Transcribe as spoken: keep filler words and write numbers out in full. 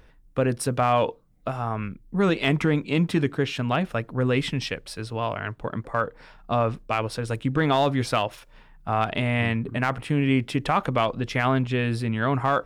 but it's about um, really entering into the Christian life. Like relationships as well are an important part of Bible studies. Like you bring all of yourself uh, and an opportunity to talk about the challenges in your own heart